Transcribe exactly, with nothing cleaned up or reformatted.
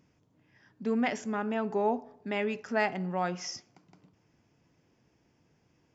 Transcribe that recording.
Dumex Mamil Gold Marie Claire and Royce